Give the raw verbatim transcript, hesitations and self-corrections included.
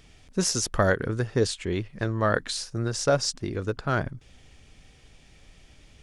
This is part of the history and marks the necessity of the time.